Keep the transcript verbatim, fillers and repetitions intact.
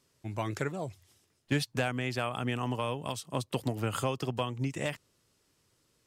Een banker wel. Dus daarmee zou A B N AMRO als, als toch nog weer een grotere bank niet echt